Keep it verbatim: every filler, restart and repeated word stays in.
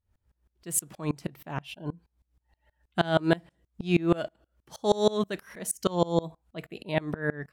disappointed fashion. Um, you pull the crystal, like the amber